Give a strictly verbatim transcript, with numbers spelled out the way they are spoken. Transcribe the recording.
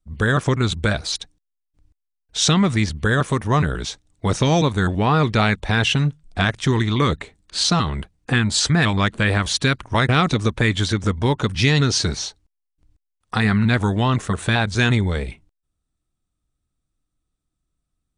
barefoot is best. Some of these barefoot runners, with all of their wild-eyed passion, actually look, sound, and smell like they have stepped right out of the pages of the book of Genesis. I am never one for fads anyway.